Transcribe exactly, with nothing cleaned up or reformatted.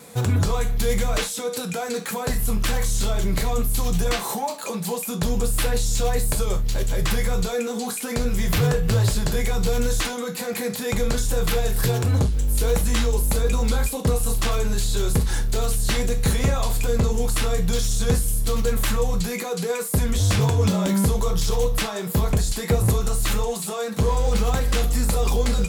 Like, Digga, ich hörte deine Quali zum Text schreiben. Kam zu der Hook und wusste, du bist echt scheiße. Ey, ey Digga, deine Hooks klingen wie Weltbleche. Digga, deine Stimme kann kein Teegemisch der Welt retten. Celsius, ey, du merkst doch, dass das peinlich ist, dass jede Krähe auf deine Hooks neidisch ist. Und dein Flow, Digga, der ist ziemlich slow like. Sogar Joe Time fragt dich, Digga, soll das Flow sein? Bro, like, nach dieser Runde